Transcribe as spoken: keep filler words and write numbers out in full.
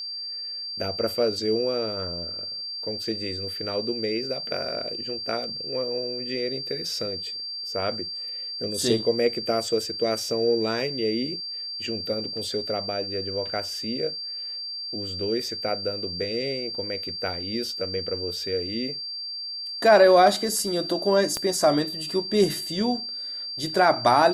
Dá para fazer uma, como que se diz, no final do mês dá para juntar um, um dinheiro interessante, sabe? Eu não sei Sim. como é que tá a sua situação online aí, juntando com o seu trabalho de advocacia, os dois, se tá dando bem, como é que tá isso também para você aí? Cara, eu acho que assim, eu tô com esse pensamento de que o perfil de trabalho